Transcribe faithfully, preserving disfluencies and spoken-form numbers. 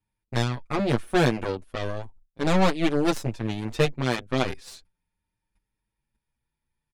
Now, I'm your friend, old fellow, and I want you to listen to me and take my advice.